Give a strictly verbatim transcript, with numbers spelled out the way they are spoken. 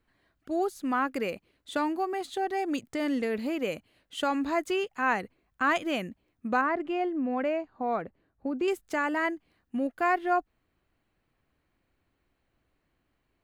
ᱯᱩᱥᱼᱢᱟᱜᱽ ᱨᱮ ᱥᱚᱝᱜᱚᱢᱮᱥᱥᱚᱨ ᱨᱮ ᱢᱤᱫᱴᱟᱝ ᱞᱟᱹᱲᱦᱟᱹᱭ ᱨᱮ ᱥᱚᱢᱵᱷᱟᱡᱤ ᱟᱨ ᱟᱡᱽᱨᱮᱱ ᱵᱟᱨᱜᱮᱞ ᱢᱚᱬᱮ ᱦᱚᱲ ᱦᱩᱫᱤᱥ ᱪᱟᱞ ᱟᱱ ᱢᱩᱠᱟᱨᱨᱚᱵᱽ